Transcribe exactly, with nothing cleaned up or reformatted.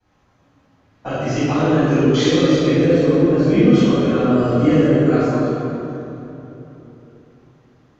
Participar en la introducció d'aspectes d'algunes virus contra la malaltia de Newcastle.